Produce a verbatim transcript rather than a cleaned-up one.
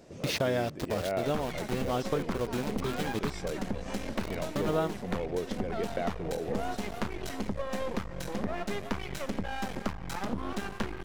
iş hayatı başladı ama benim alkol problemim çözülmedi. Sonra ben